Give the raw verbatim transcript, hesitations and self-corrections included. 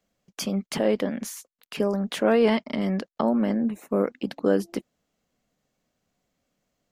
Teen Titans, killing Troia and Omen before it was defeated.